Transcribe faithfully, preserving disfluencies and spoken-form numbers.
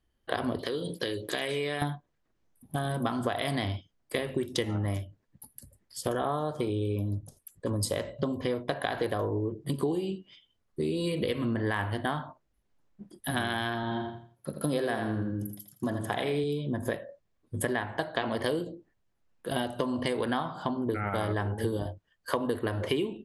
cả mọi thứ, từ cái uh, bản vẽ này, cái quy trình này. Sau đó thì tụi mình sẽ tuân theo tất cả từ đầu đến cuối để mà mình làm thế đó. À, có, có nghĩa là mình phải mình phải mình phải làm tất cả mọi thứ uh, tuân theo của nó, không được à. uh, làm thừa, không được làm thiếu.